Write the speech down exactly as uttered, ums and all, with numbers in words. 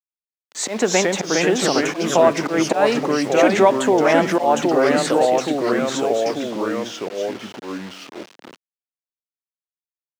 Centre vent temperatures on a twenty-five degree day should drop to around five degrees Celsius.